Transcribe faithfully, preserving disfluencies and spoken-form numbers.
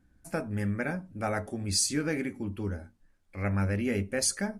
Ha estat membre de la Comissió d'Agricultura, Ramaderia i Pesca